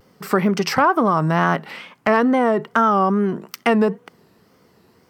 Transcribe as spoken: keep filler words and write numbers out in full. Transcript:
for him to travel on that, and that um, and that